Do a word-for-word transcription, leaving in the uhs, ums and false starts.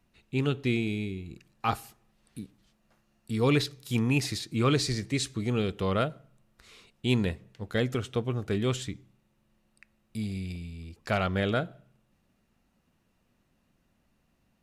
είναι ότι αφ, οι, οι όλες κινήσεις, οι όλες συζητήσεις που γίνονται τώρα είναι ο καλύτερος τόπος να τελειώσει η καραμέλα